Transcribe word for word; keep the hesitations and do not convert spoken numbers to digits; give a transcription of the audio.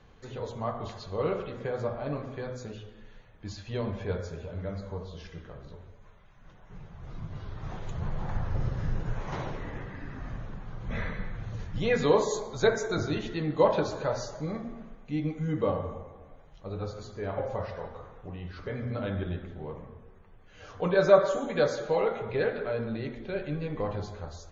Aus Markus zwölf, die Verse einundvierzig bis vierundvierzig, ein ganz kurzes Stück also. Jesus setzte sich dem Gotteskasten gegenüber, also das ist der Opferstock, wo die Spenden eingelegt wurden. Und er sah zu, wie das Volk Geld einlegte in den Gotteskasten.